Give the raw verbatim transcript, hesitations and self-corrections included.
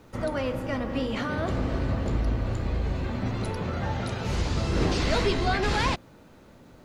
The way it's gonna be, huh? You'll be blown away!